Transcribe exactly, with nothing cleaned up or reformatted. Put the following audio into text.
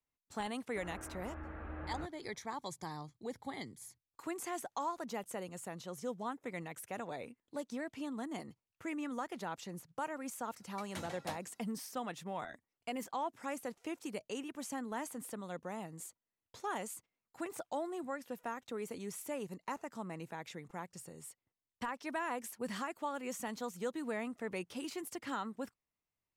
Planning for your next trip? Elevate your travel style with Quince. Quince has all the jet-setting essentials you'll want for your next getaway, like European linen, premium luggage options, buttery soft Italian leather bags, and so much more. And is all priced at fifty to eighty percent less than similar brands. Plus, Quince only works with factories that use safe and ethical manufacturing practices. Pack your bags with high-quality essentials you'll be wearing for vacations to come with